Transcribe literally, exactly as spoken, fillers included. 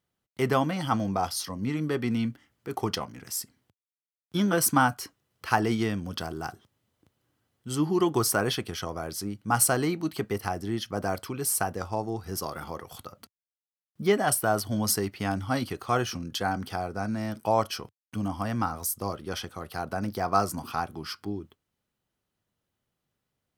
ادامه همون بحث رو میریم ببینیم به کجا میرسیم. این قسمت تله مجلل. ظهور و گسترش کشاورزی مسئله‌ای بود که به تدریج و در طول صدها و هزاره ها رخ داد. یه دسته از هوموسیپین هایی که کارشون جمع کردن قارچ و دونه های مغزدار یا شکار کردن گوزن و خرگوش بود،